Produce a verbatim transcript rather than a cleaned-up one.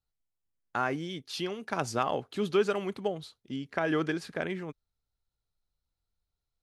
Aí tinha um casal que os dois eram muito bons. E calhou deles ficarem juntos.